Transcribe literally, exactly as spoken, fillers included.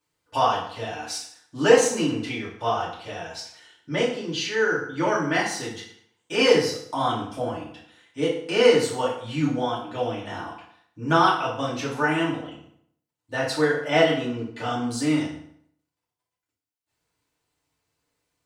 podcast, listening to your podcast, making sure your message is on point. It is what you want going out, not a bunch of rambling. That's where editing comes in.